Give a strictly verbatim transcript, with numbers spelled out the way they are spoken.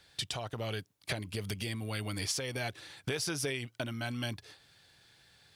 to talk about it, kind of give the game away when they say that. This is a an amendment